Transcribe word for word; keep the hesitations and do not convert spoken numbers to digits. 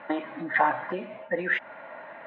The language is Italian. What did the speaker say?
Infatti, riuscì